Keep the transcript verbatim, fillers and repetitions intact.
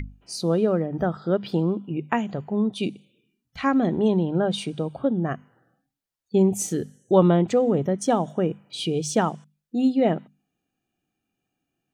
所有人的和平与爱的工具，他们面临了许多困难。因此，我们周围的教会、学校、医院